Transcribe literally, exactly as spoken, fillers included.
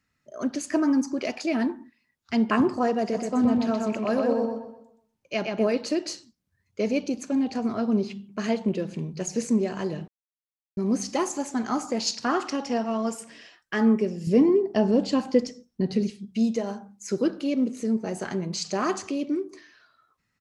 Und das kann man ganz gut erklären. Ein Bankräuber, der zweihunderttausend Euro erbeutet, der wird die zweihunderttausend Euro nicht behalten dürfen. Das wissen wir alle. Man muss das, was man aus der Straftat heraus an Gewinn erwirtschaftet, natürlich wieder zurückgeben bzw. an den Staat geben.